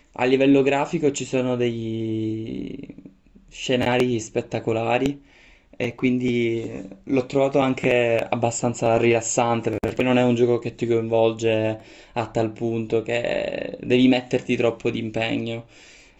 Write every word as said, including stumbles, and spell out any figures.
A livello grafico ci sono degli scenari spettacolari e quindi l'ho trovato anche abbastanza rilassante perché non è un gioco che ti coinvolge a tal punto che devi metterti troppo d'impegno.